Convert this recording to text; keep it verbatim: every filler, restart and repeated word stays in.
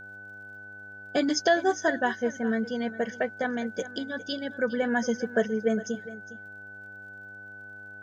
En estado salvaje se mantiene perfectamente y no tiene problemas de supervivencia.